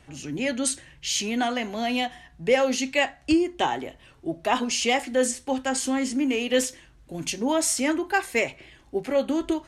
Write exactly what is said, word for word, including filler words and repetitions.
Estados Unidos, China, Alemanha, Bélgica e Itália. O carro-chefe das exportações mineiras continua sendo o café. O produto